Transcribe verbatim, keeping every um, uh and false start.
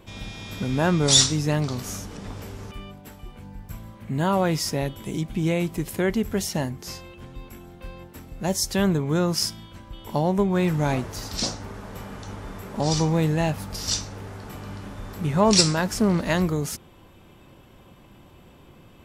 Remember these angles. Now I set the E P A to thirty percent. Let's turn the wheels all the way right, all the way left. Behold the maximum angles